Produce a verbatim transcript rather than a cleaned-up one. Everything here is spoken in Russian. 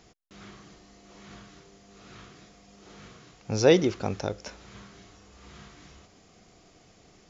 зайди в контакт